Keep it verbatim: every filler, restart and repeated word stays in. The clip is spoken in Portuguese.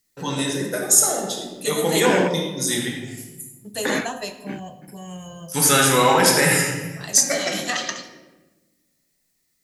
japonesa é interessante. Eu, eu comi ontem, inclusive. Não tem nada a ver com... Com, com São João, mas tem. Mas tem.